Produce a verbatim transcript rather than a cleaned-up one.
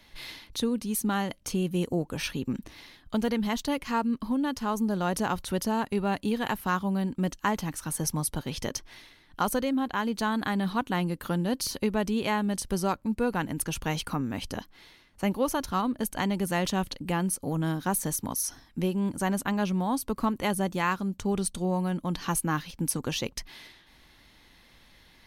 Chu diesmal T W O geschrieben. Unter dem Hashtag haben hunderttausende Leute auf Twitter über ihre Erfahrungen mit Alltagsrassismus berichtet. Außerdem hat Alican eine Hotline gegründet, über die er mit besorgten Bürgern ins Gespräch kommen möchte. Sein großer Traum ist eine Gesellschaft ganz ohne Rassismus. Wegen seines Engagements bekommt er seit Jahren Todesdrohungen und Hassnachrichten zugeschickt.